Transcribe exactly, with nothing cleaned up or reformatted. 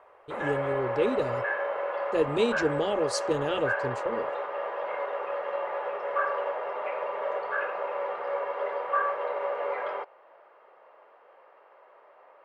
in your data that made your model spin out of control.